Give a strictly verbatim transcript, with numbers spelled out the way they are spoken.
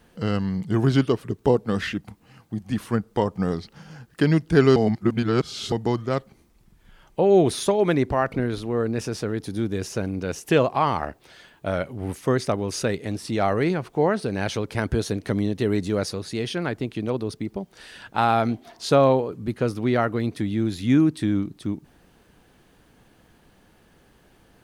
um, the result of the partnership with different partners. Can you tell us a little bit about that? Oh, so many partners were necessary to do this and uh, still are. Uh, first, I will say N C R A, of course, the National Campus and Community Radio Association. I think you know those people. Um, so, because we are going to use you to to